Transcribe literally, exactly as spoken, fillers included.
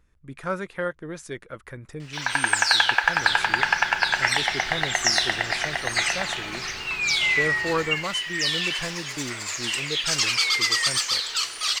Because a characteristic of contingent beings is dependency, and this dependency is an essential necessity, therefore there must be an independent being whose independence is essential.